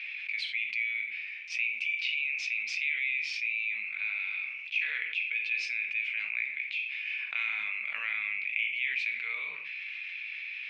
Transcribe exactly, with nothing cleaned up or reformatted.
because we do same teaching, same series, same uh, church, but just in a different language. Um, around eight years ago,